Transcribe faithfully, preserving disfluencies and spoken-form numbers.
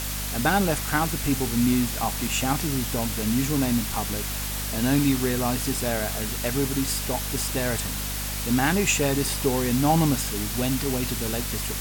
A man left crowds of people bemused after he shouted his dog's unusual name in public and only realized his error as everybody stopped to stare at him. The man who shared his story anonymously went away to the Lake District